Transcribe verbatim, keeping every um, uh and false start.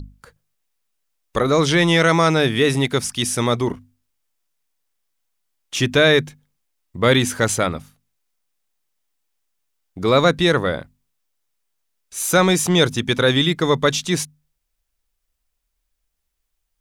Продолжение романа «Вязниковский самодур». Читает Борис Хасанов. Глава первая. С самой смерти Петра Великого почти